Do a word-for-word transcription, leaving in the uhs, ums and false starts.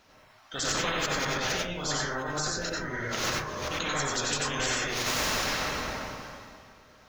Despite the fact that he was a robust career, he was just a mistake.